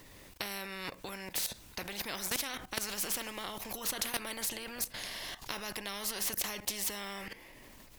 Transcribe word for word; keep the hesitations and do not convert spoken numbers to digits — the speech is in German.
Ähm, und da bin ich mir auch sicher. Also das ist ja nun mal auch ein großer Teil meines Lebens. Aber genauso ist jetzt halt dieser